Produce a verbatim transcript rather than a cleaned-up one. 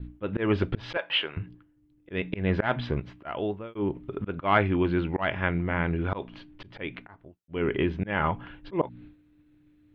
but there is a perception in, in his absence that although the guy who was his right-hand man who helped to take Apple where it is now, it's a lot